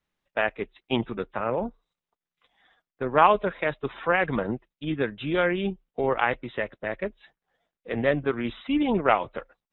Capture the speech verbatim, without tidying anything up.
packets into the tunnel, the router has to fragment either G R E or IPsec packets, and then the receiving router